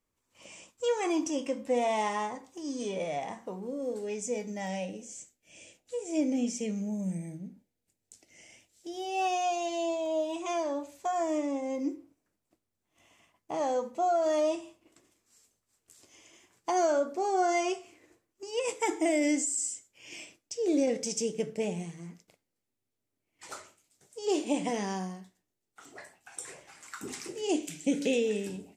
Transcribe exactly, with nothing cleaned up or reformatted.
You want to take a bath? Yeah. Ooh, is it nice? Is it nice and warm? Yay! How fun! Oh boy! Oh boy! Yes! Do you love to take a bath? Yeah! Yay!